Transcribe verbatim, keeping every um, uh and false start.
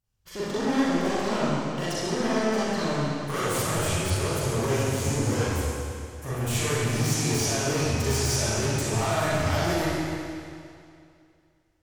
From ensuring easy assembly and disassembly to high